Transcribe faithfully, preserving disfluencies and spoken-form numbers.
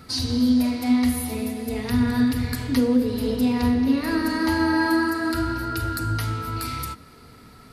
지나갔으냐 노래라면